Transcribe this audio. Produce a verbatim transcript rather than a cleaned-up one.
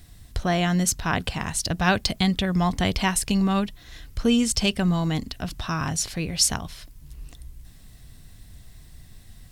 play on this podcast about to enter multitasking mode, please take a moment of pause for yourself.